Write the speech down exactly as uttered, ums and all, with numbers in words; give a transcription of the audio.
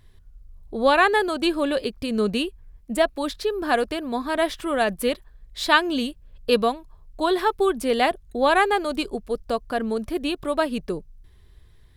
ওয়ারানা নদী হল একটি নদী যা পশ্চিম ভারতের মহারাষ্ট্র রাজ্যের সাংলি এবং কোলহাপুর জেলার ওয়ারানা নদী উপত্যকার মধ্যে দিয়ে প্রবাহিত।